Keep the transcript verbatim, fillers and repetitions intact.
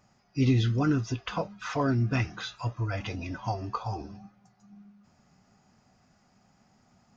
It is one of the top foreign banks operating in Hong Kong.